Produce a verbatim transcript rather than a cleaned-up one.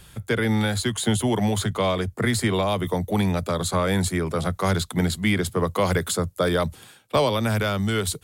Teatterin syksyn suurmusikaali Prisilla Aavikon kuningatar saa ensi-iltansa kahdeskymmenesviides päivä kahdeksatta ja lavalla nähdään myös